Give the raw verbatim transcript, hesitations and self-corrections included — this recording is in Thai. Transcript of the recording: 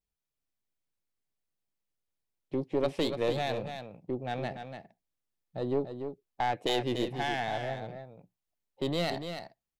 ยุคจูราสสิกเลยแม่นยุคนั้นน่ะอายุอายุ อาร์ เจ สี่สิบห้าแม่นทีเนี้ย